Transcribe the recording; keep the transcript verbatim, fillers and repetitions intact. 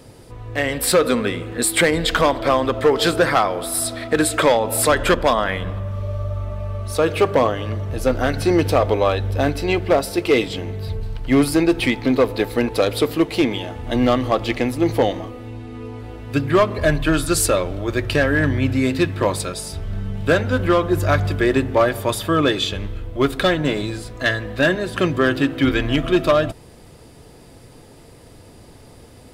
And suddenly, a strange compound approaches the house. It is called cytarabine. Cytarabine is an anti-metabolite, anti-neoplastic agent used in the treatment of different types of leukemia and non-Hodgkin's lymphoma. The drug enters the cell with a carrier-mediated process. Then the drug is activated by phosphorylation with kinase and then is converted to the nucleotide